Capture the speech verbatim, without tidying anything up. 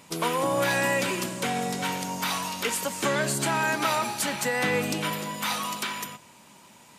Oh hey, it's the first time of today.